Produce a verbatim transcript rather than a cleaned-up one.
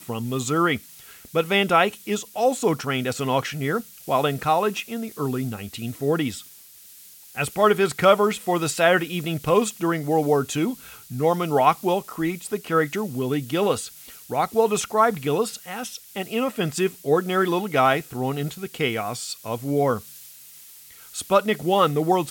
from Missouri. But Van Dyke is also trained as an auctioneer while in college in the early nineteen forties. As part of his covers for the Saturday Evening Post during World War Two, Norman Rockwell creates the character Willie Gillis. Rockwell described Gillis as an inoffensive, ordinary little guy thrown into the chaos of war. Sputnik one, the world's